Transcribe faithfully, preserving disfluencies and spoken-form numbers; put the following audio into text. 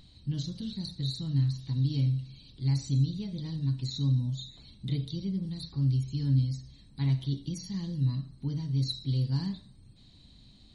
Nosotros las personas también, la semilla del alma que somos, requiere de unas condiciones para que esa alma pueda desplegar